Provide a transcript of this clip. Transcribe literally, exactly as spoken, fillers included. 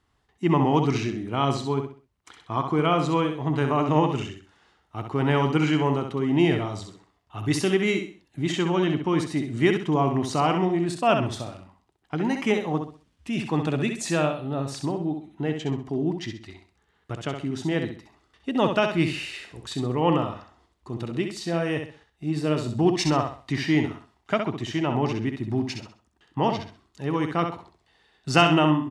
Imamo održivi razvoj, a ako je razvoj, onda je valjda održiv. Ako je neodrživ, onda to i nije razvoj. A biste li vi više voljeli pojesti virtualnu sarmu ili stvarnu sarmu? Ali neke od tih kontradikcija nas mogu nečem poučiti, pa čak i usmjeriti. Jedna od takvih oksimorona kontradikcija je izraz bučna tišina. Kako tišina može biti bučna? Može. Evo i kako. Zar nam